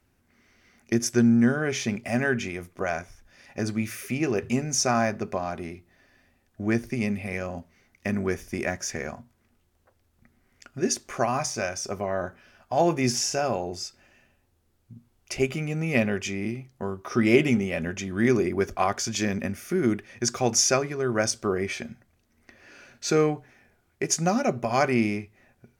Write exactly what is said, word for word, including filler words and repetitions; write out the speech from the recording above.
It's the nourishing energy of breath as we feel it inside the body with the inhale and with the exhale. This process of our all of these cells taking in the energy, or creating the energy really, with oxygen and food is called cellular respiration. So it's not a body